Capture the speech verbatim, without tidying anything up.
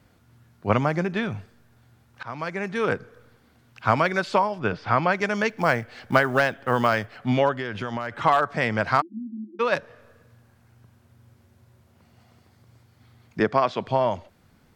What am I going to do? How am I going to do it? How am I going to solve this? How am I going to make my, my rent or my mortgage or my car payment? How am I going to do it? The Apostle Paul